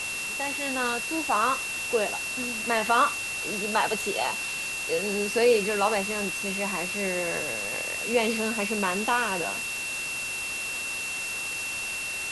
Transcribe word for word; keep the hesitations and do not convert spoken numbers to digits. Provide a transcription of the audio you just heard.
但是呢，租房贵了，买房你买不起，嗯，所以就老百姓其实还是怨声还是蛮大的。